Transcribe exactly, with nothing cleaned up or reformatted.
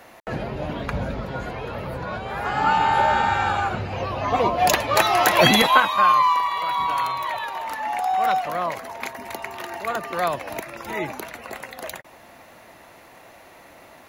Yes! What a throw. What a throw. Jeez.